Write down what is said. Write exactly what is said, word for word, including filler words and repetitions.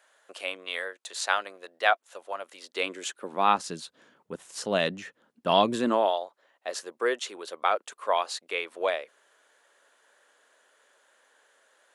and came near to sounding the depth of one of these dangerous crevasses with sledge, dogs and all, as the bridge he was about to cross gave way.